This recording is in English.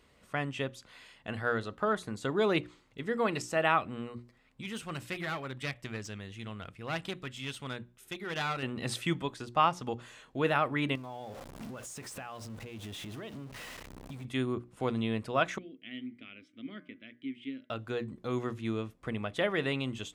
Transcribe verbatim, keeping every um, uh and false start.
friendships, and her as a person. So really, if you're going to set out and you just want to figure out what objectivism is, you don't know if you like it, but you just want to figure it out in as few books as possible without reading all, what, six thousand pages she's written, you can do For the New Intellectual and Goddess of the Market. That gives you a good overview of pretty much everything in just